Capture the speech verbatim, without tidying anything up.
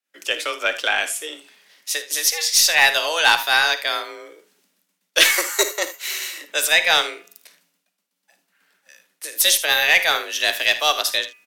quelque chose de classé. C'est, c'est ce que ce serait drôle à faire comme... Ce serait comme... Tu sais, je prendrais comme... Je le ferais pas parce que